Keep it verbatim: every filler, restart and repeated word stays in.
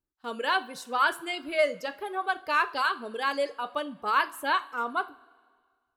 हमरा विश्वास नहि भेल जखन हमर काका हमरा लेल अपन बागसँ आमक